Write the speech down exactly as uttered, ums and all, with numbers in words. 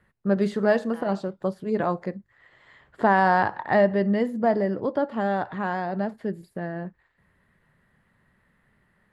ما بيشيلوهاش مثلا عشان التصوير او كده. فبالنسبة للقطط ه- هنفذ